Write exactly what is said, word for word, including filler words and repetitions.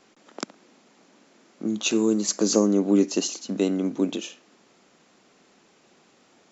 ничего не сказал не будет если тебя не будешь